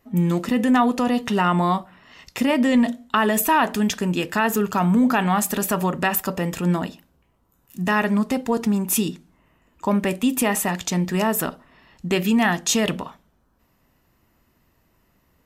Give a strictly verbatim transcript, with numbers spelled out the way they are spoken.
Nu cred în autoreclamă, cred în a lăsa atunci când e cazul ca munca noastră să vorbească pentru noi. Dar nu te pot minți. Competiția se accentuează, devine acerbă.